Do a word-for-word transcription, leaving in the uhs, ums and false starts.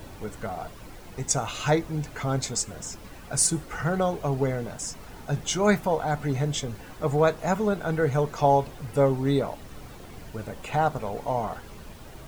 with God. It's a heightened consciousness, a supernal awareness, a joyful apprehension of what Evelyn Underhill called the real, with a capital R.